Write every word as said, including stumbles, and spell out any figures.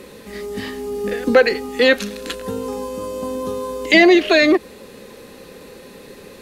But if anything